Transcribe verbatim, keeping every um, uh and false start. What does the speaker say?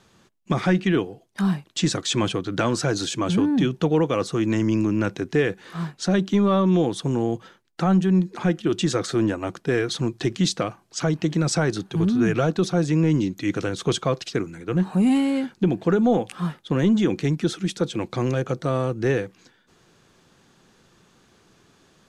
まあ、排気量を小さくしましょうって、はい、ダウンサイズしましょうっていうところからそういうネーミングになってて、うんはい、最近はもうその単純に排気量を小さくするんじゃなくて、その適した最適なサイズっていうことで、うん、ライトサイジングエンジンっていう言い方に少し変わってきてるんだけどね。へでもこれも、はい、そのエンジンを研究する人たちの考え方で、